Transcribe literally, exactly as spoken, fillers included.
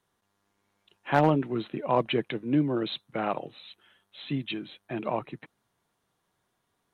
Halland was the object of numerous battles, sieges and occupations.